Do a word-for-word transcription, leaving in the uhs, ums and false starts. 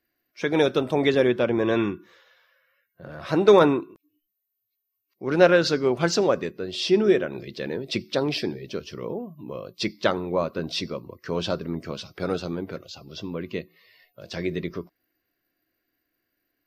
최근에 어떤 통계 자료에 따르면은 한동안 우리나라에서 그 활성화됐던 신우회라는 거 있잖아요. 직장 신우회죠, 주로. 뭐 직장과 어떤 직업, 뭐 교사들이면 교사, 변호사면 변호사, 무슨 뭐 이렇게 자기들이 그